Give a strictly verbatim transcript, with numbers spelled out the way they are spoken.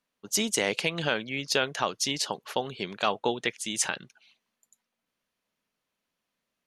投資者傾向於將投資從風險較高的資產